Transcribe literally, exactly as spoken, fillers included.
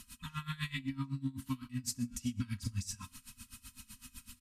I almost instant teabags myself.